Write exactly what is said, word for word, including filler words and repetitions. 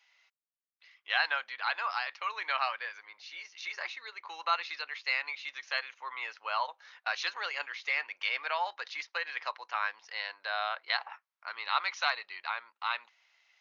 Yeah, no, dude, I know, I totally know how it is. I mean, she's she's actually really cool about it. She's understanding. She's excited for me as well. Uh, she doesn't really understand the game at all, but she's played it a couple times, and uh, yeah, I mean, I'm excited, dude. I'm I'm